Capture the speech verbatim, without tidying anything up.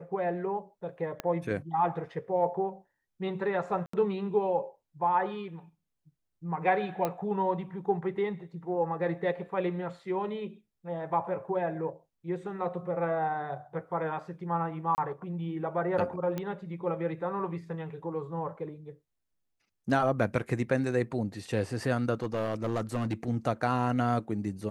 quello, perché poi sì. di altro c'è poco, mentre a Santo Domingo vai, magari qualcuno di più competente, tipo magari te che fai le immersioni, eh, va per quello. Io sono andato per, eh, per fare la settimana di mare, quindi la barriera corallina, ti dico la verità, non l'ho vista neanche con lo snorkeling. No, vabbè, perché dipende dai punti, cioè se sei andato da, dalla zona di Punta Cana, quindi zona